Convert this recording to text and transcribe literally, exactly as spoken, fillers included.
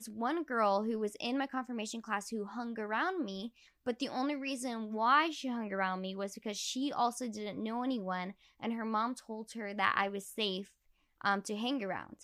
one girl who was in my confirmation class who hung around me, but the only reason why she hung around me was because she also didn't know anyone, and her mom told her that I was safe um, to hang around.